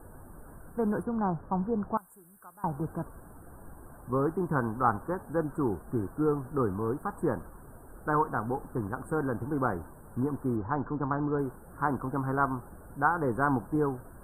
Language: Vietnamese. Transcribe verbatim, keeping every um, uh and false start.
Về nội dung này, phóng viên Quang Chính có bài đề cập. Với tinh thần đoàn kết dân chủ, kỷ cương, đổi mới, phát triển, Đại hội Đảng bộ tỉnh Lạng Sơn lần thứ mười bảy, nhiệm kỳ hai nghìn không trăm hai mươi đến hai nghìn không trăm hai mươi lăm đã đề ra mục tiêu